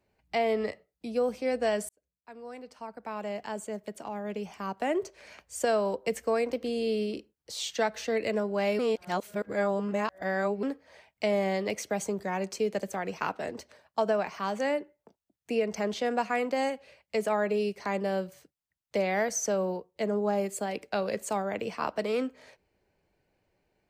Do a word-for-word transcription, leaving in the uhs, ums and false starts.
And you'll hear this, I'm going to talk about it as if it's already happened. So it's going to be structured in a way and expressing gratitude that it's already happened. Although it hasn't, the intention behind it is already kind of there. So in a way, it's like, oh, it's already happening.